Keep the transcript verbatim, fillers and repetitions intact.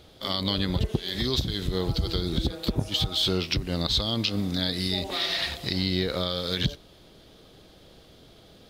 Анонимус появился вот в это сотрудничество с Джулианом Ассанжем и, и